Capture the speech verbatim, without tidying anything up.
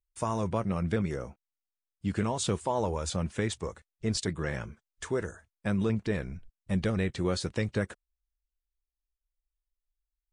follow button on Vimeo. You can also follow us on Facebook, Instagram, Twitter, and LinkedIn, and donate to us at ThinkTech.